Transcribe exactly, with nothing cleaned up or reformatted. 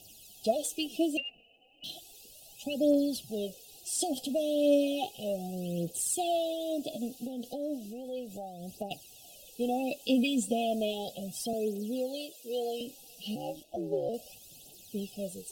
just because of troubles with software and sound, and it went all really wrong. But, you know, it is there now, and so really, really have a look, because it's